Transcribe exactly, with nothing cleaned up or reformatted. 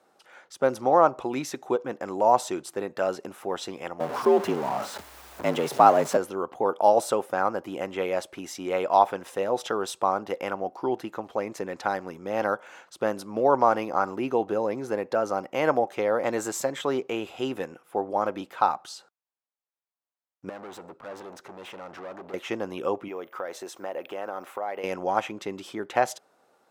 spends more on police equipment and lawsuits than it does enforcing animal cruelty laws. N J Spotlight says the report also found that the N J S P C A often fails to respond to animal cruelty complaints in a timely manner, spends more money on legal billings than it does on animal care, and is essentially a haven for wannabe cops. Members of the President's Commission on Drug Addiction and the Opioid Crisis met again on Friday in Washington to hear testimony